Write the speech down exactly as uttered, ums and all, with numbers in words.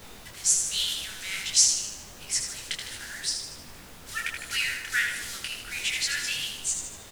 "See, your majesty," exclaimed the first. "What queer, dreadful-looking creatures are these?"